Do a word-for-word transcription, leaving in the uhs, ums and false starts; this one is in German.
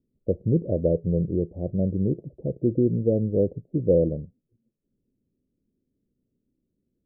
dass mitarbeitenden Ehepartnern die Möglichkeit gegeben werden sollte, zu wählen.